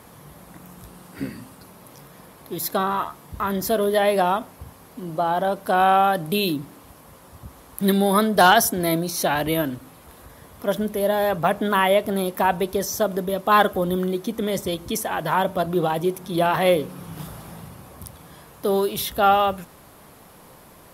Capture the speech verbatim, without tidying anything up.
तो इसका आंसर हो जाएगा बारह का डी, मोहनदास नैमिषारण्य। प्रश्न तेरह है, भट्टनायक ने काव्य के शब्द व्यापार को निम्नलिखित में से किस आधार पर विभाजित किया है? तो इसका